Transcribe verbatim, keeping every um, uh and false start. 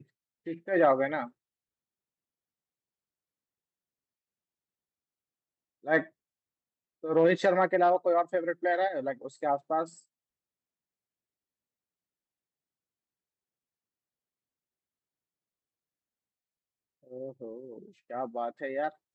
सीखते जाओगे ना, लाइक तो रोहित शर्मा के अलावा कोई और फेवरेट प्लेयर है लाइक उसके आसपास? ओहो, क्या बात है यार।